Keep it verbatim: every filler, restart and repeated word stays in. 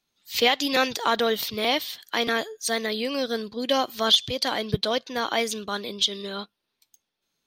Ferdinand Adolf Naef, einer seiner jüngeren Brüder, war später ein bedeutender Eisenbahningenieur.